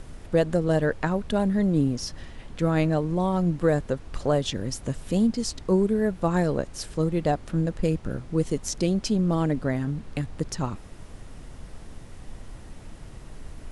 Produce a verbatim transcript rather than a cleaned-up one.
read the letter out on her knees, drawing a long breath of pleasure as the faintest odor of violets floated up from the paper with its dainty monogram at the top.